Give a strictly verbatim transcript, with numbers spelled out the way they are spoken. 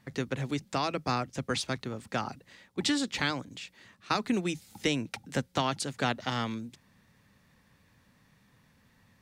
but have we thought about the perspective of God, which is a challenge? How can we think the thoughts of God? Um,